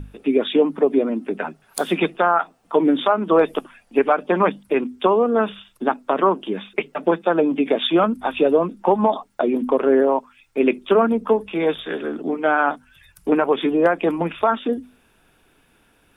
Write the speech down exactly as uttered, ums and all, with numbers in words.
investigación propiamente tal. Así que está comenzando esto de parte nuestra. En todas las, las parroquias está puesta la indicación hacia dónde, cómo hay un correo electrónico que es una, una posibilidad que es muy fácil,